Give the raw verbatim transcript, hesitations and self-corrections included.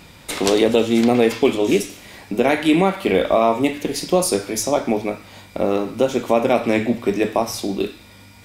Я даже иногда использовал. Есть дорогие маркеры, а в некоторых ситуациях рисовать можно э, даже квадратной губкой для посуды.